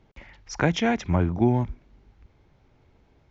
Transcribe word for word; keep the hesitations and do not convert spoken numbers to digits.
скачать марго